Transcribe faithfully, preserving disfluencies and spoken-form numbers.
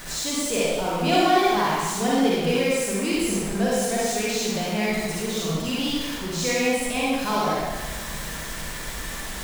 should sit a real one at last, one that invigorates the roots and promotes restoration of the hair to traditional beauty, luxuriance, and color.